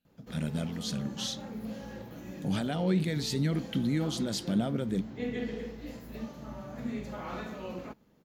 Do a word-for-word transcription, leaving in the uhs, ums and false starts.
para darlos a luz. Ojalá oiga el Señor tu Dios las palabras del